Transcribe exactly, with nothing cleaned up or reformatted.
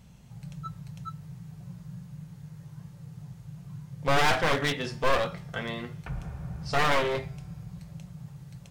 Well, after I read this book, I mean, sorry.